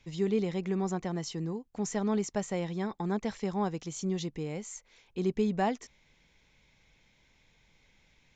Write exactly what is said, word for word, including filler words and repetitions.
violer les règlements internationaux concernant l'espace aérien en interférant avec les signaux G P S, et les pays baltes